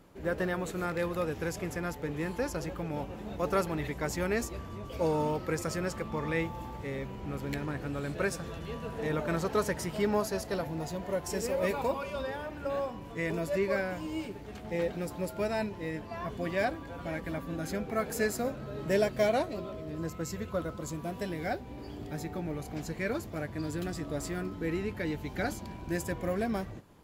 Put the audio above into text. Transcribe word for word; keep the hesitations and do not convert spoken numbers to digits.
Ya teníamos un adeudo de tres quincenas pendientes, así como otras bonificaciones o prestaciones que por ley eh, nos venían manejando la empresa. Eh, lo que nosotros exigimos es que la Fundación Pro Acceso Eco eh, nos diga, eh, nos, nos puedan eh, apoyar para que la Fundación Pro Acceso dé la cara, en, en específico el representante legal, así como los consejeros, para que nos dé una situación verídica y eficaz de este problema.